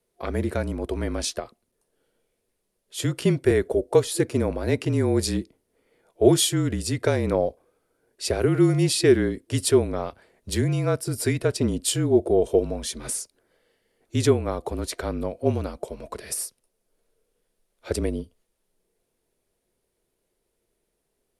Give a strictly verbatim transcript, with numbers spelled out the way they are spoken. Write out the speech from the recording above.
アメリカに求めました。習近平国家主席の招きに応じ、欧州理事会のシャルル・ミシェル議長がじゅうにがつついたちに中国を訪問します。以上がこの時間の主な項目です。はじめに、